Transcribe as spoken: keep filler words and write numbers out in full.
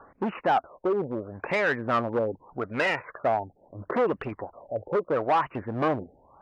We stop stages and carriages on the road with masks on and kill the people and take their watches and money.